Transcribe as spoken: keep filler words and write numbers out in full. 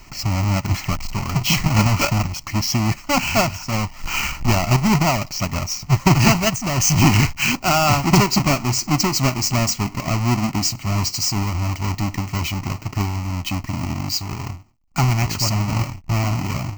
so I don't have extra storage. I don't share this P C. So, yeah, a rebalance, I guess. That's nice of you. Uh, we talked about this. We talked about this last week, but I wouldn't be surprised to see a hardware decompression block appearing in G P Us or. I mean, that's what I want. Um, yeah.